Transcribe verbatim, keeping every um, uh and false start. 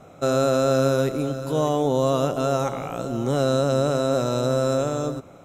وأعناب